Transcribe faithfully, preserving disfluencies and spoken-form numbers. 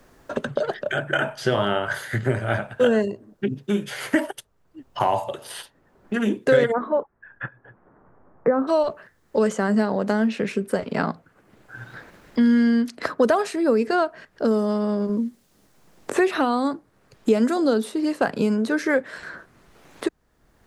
是吗？对好，可对，以。然后然后我想想，我当时是怎样？嗯，我当时有一个呃非常严重的躯体反应，就是